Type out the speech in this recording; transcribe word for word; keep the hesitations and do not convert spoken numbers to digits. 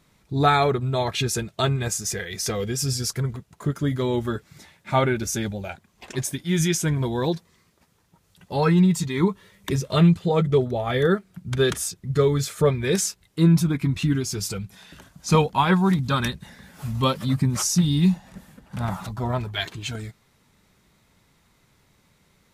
loud, obnoxious, and unnecessary. So this is just going to quickly go over how to disable that. It's the easiest thing in the world. All you need to do is unplug the wire that goes from this into the computer system. So I've already done it, but you can see, uh, I'll go around the back and show you.